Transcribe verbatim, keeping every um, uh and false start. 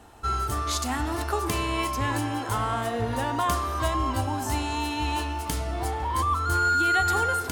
Sterne und Kometen, alle machen